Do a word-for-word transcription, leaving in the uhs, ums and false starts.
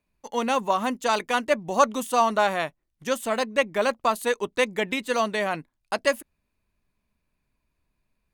ਉਨ੍ਹਾਂ ਵਾਹਨ ਚਾਲਕਾਂ 'ਤੇ ਬਹੁਤ ਗੁੱਸਾ ਆਉਂਦਾ ਹੈ ਜੋ ਸੜਕ ਦੇ ਗਲਤ ਪਾਸੇ ਉੱਤੇ ਗੱਡੀ ਚਲਾਉਂਦੇ ਹਨ ਅਤੇ